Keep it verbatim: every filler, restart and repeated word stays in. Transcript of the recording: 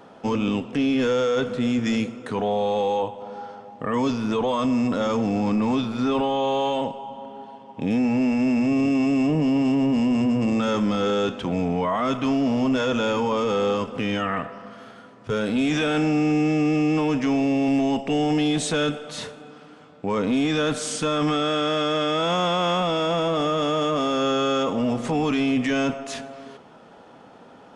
ملقيات ذكرا عذرا أو نذرا إنما توعدون لواقع فإذا النجوم طمست وإذا السماء فرجت